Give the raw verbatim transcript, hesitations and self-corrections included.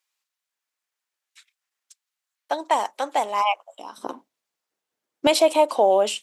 ตั้งแต่ ตั้งแต่แรกเลยอะค่ะ ไม่ใช่แค่โคช